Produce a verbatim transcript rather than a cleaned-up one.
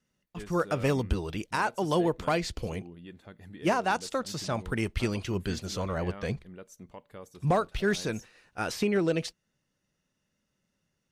software availability at a lower price point, yeah, that starts to sound pretty appealing to a business owner, I would think. Mark Pearson, uh, senior Linux